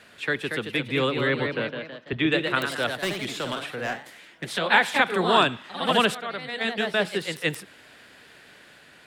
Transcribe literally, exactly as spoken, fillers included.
Church, it's a big deal that we're able to, to do that kind of stuff. Thank you so much for that. And so Acts chapter one, I want to start a brand new message. And